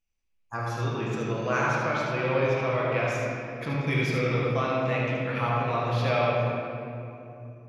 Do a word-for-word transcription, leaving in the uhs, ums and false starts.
Absolutely. So the last question we always have our guests complete a sort of a fun thank you for hopping on the show.